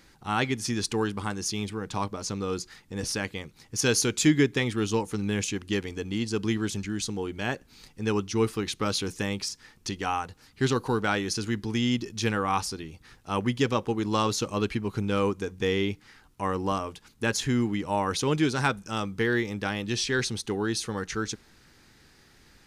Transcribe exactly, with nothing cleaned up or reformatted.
Uh, I get to see the stories behind the scenes. We're going to talk about some of those in a second. It says, so two good things result from the ministry of giving. The needs of believers in Jerusalem will be met, and they will joyfully express their thanks to God. Here's our core value. It says we bleed generosity. Uh, we give up what we love so other people can know that they are loved. That's who we are. So what I want to do is I have um, Barry and Diane just share some stories from our church.